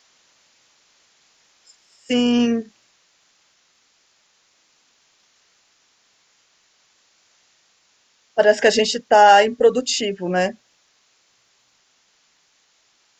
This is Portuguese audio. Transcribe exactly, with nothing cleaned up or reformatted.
Sim, parece que a gente tá improdutivo, né?